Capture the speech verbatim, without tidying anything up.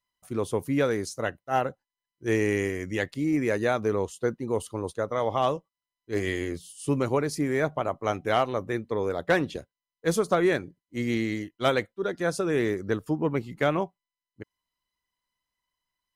filosofía de extractar de, de aquí y de allá de los técnicos con los que ha trabajado eh, sus mejores ideas para plantearlas dentro de la cancha. Eso está bien. Y la lectura que hace de, del fútbol mexicano